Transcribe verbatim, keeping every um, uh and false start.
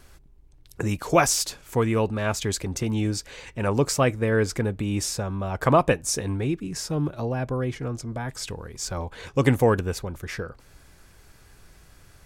The quest for the Old Masters continues, and it looks like there is going to be some uh, comeuppance and maybe some elaboration on some backstory. So looking forward to this one for sure.